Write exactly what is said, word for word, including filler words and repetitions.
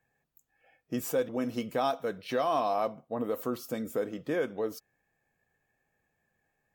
He said when he got the job, one of the first things that he did was